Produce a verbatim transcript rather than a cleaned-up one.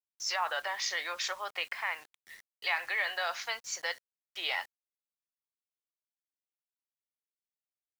需要的，但是有时候得看两个人的分歧的点。